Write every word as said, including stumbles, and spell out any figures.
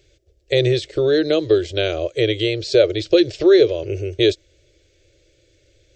And his career numbers now in a Game seven, he's played in three of them. Mm-hmm. He has